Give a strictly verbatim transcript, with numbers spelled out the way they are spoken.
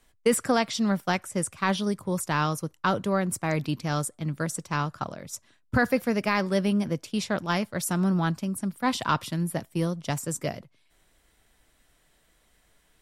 This collection reflects his casually cool styles with outdoor-inspired details and versatile colors. Perfect for the guy living the t-shirt life or someone wanting some fresh options that feel just as good.